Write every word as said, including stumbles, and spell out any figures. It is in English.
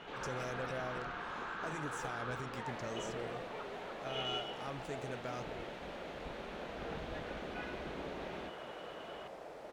Deadline never happened. I think it's time. I think you can tell the story. Uh, I'm thinking about